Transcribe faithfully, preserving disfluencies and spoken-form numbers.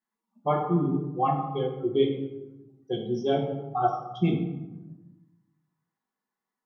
"What do you want here today?" the lizard asked him.